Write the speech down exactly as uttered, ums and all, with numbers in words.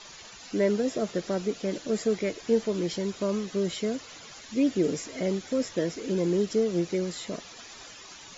Members of the public can also get information from brochures, videos and posters in a major retail shop.